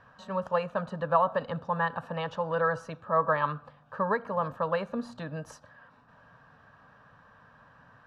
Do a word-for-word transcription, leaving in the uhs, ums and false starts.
with Latham to develop and implement a financial literacy program, curriculum for Latham students